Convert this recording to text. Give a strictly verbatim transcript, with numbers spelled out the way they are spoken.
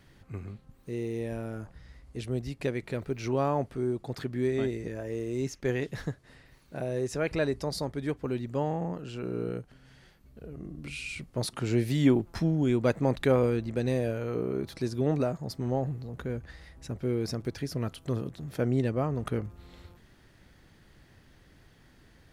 Mmh. Et, euh, et je me dis qu'avec un peu de joie, on peut contribuer ouais. et, et espérer. euh, et c'est vrai que là, les temps sont un peu durs pour le Liban. Je, euh, je pense que je vis au pouls et au battement de cœur libanais euh, toutes les secondes là, en ce moment. Donc euh, c'est un peu, c'est un peu triste. On a toute notre famille là-bas. Donc, euh,